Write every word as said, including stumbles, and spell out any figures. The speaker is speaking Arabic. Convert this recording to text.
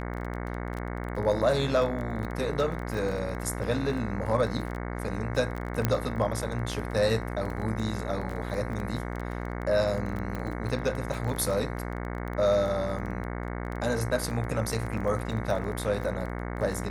والله لو تقدر ت- تستغل المهارة دي في ان انت تبدأ تطبع مثلا تيشيرتات او هوديز او حاجات من دي، أم، وتبدأ تفتح ويب سايت. أم، انا ذات نفسي ممكن امسك في الماركتينج بتاع الويب سايت، انا كويس جدا